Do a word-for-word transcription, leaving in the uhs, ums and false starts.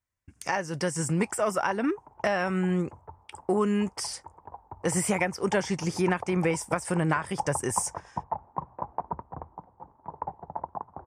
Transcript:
Also das ist ein Mix aus allem. Ähm, und es ist ja ganz unterschiedlich, je nachdem, was für eine Nachricht das ist.